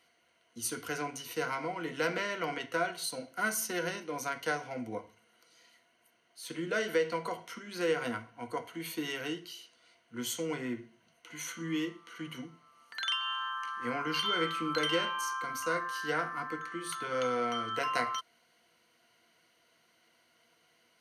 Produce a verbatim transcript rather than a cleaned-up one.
Il se présente différemment. Les lamelles en métal sont insérées dans un cadre en bois. Celui-là, il va être encore plus aérien, encore plus féerique. Le son est plus fluet, plus doux. Et on le joue avec une baguette comme ça qui a un peu plus d'attaque.